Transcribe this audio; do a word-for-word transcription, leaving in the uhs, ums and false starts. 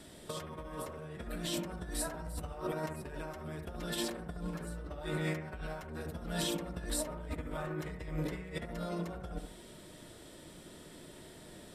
Yakışmadık sen sağ ben selamet alışkınım. Nasıl aynı yerlerde tanışmadık, sana güvenmedim diye yanılmadım.